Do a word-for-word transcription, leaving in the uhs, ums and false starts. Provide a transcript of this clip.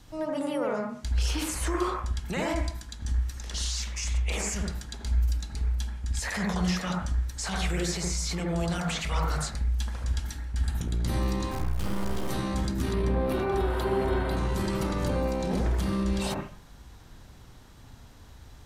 Bunu biliyorum. Biliyorsun. Ne? Şşt, şşt, Efsun. Sakın konuşma. Sanki böyle sessiz sinema oynarmış gibi anlat.